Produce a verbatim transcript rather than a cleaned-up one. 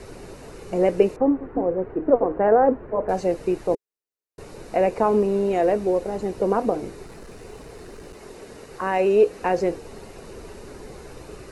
Ela é bem famosa aqui. Pronto, ela é boa pra gente tomar. Ela é calminha, ela é boa pra gente tomar banho. Aí a gente